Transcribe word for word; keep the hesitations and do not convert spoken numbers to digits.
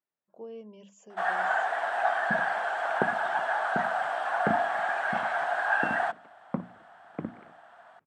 Какой Мерседес?